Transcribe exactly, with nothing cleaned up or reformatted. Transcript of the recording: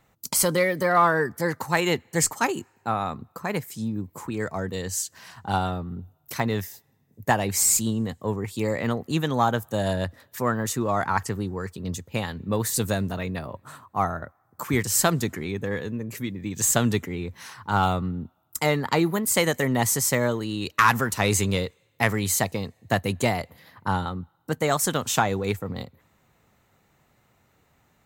so there there are there quite a there's quite um, quite a few queer artists um, kind of that I've seen over here, and even a lot of the foreigners who are actively working in Japan. Most of them that I know are queer to some degree. They're in the community to some degree. Um, and I wouldn't say that they're necessarily advertising it every second that they get, um, but they also don't shy away from it.